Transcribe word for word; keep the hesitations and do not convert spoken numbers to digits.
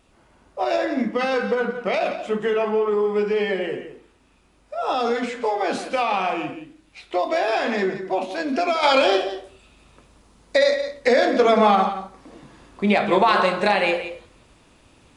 È un bel bel pezzo che la volevo vedere. Alice, come stai? Sto bene, posso entrare? E entra, ma... Quindi ha provato a entrare